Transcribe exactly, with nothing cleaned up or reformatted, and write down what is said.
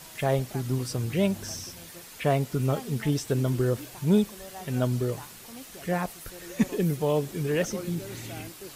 trying to do some drinks, trying to not increase the number of meat and number of crap involved in the recipe.